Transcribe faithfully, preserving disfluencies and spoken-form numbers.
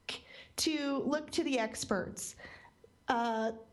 to look to the experts. Uh,